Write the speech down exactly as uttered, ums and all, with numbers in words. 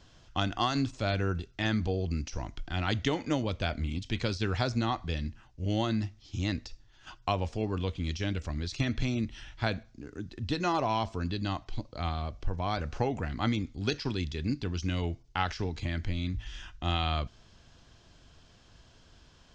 an unfettered, emboldened Trump. And I don't know what that means because there has not been one hint of a forward-looking agenda from him. His campaign had did not offer and did not uh, provide a program. I mean, literally didn't. There was no actual campaign uh